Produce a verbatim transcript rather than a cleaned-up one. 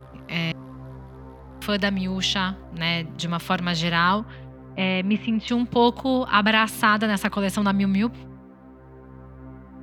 fã da Miúcha, né, de uma forma geral, é, me senti um pouco abraçada nessa coleção da Miu Miu,